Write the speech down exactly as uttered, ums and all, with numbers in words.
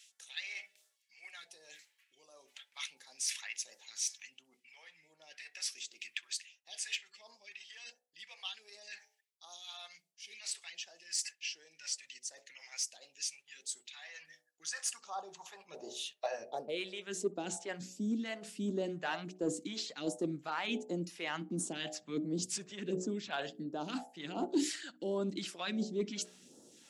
drei Monate Urlaub machen kannst, Freizeit hast, wenn du neun Monate das Richtige tust. Herzlich willkommen heute hier, lieber Manuel. Ähm, schön, dass du reinschaltest. Schön, dass du die Zeit genommen hast, dein Wissen hier zu teilen. Wo sitzt du gerade? Wo findet man dich? Äh, an? Hey, lieber Sebastian, vielen, vielen Dank, dass ich aus dem weit entfernten Salzburg mich zu dir dazuschalten darf. Ja? Und ich freue mich wirklich